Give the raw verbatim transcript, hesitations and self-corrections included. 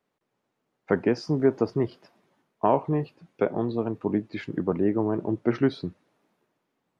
Vergessen wird das nicht, auch nicht bei unseren politischen Überlegungen und Beschlüssen.